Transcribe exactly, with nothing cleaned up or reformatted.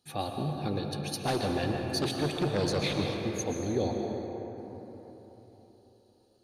Faden hangelt Spider-Man sich durch die Häuserschluchten von New York.